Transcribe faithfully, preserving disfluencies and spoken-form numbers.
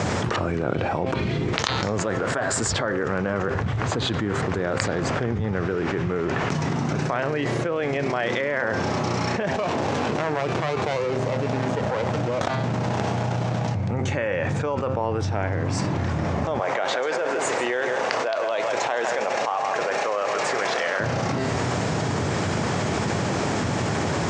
Probably that would help. That was like the fastest target run ever. Such a beautiful day outside. It's putting me in a really good mood. I'm finally filling in my air. Oh, my car tires. I didn't use it before I forgot. Okay, I filled up all the tires. Oh my gosh, I always have this fear that like the tire's gonna pop because I fill it up with too much air.